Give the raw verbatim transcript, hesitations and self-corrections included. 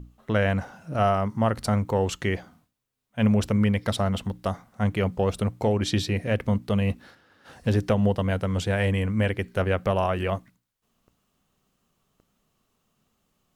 Leen, ää, Mark Jankowski, en muista minnekä sainas, mutta hänkin on poistunut, Cody Sisi Edmontoniin, ja sitten on muutamia tämmöisiä ei niin merkittäviä pelaajia.